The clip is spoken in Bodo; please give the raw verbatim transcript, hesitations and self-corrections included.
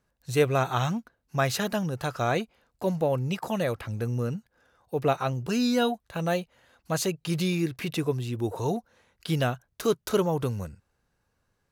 जेब्ला आं मायसा दांनो थाखाय कम्पाउन्डनि खनायाव थांदोंमोन, अब्ला आं बैयाव थानाय मासे गिदिर फिथिगम जिबौखौ गिना थोर-थोर मावदोंमोन।